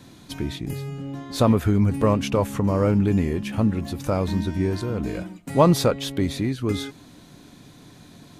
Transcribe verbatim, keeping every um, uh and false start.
species, some of whom had branched off from our own lineage hundreds of thousands of years earlier. One such species was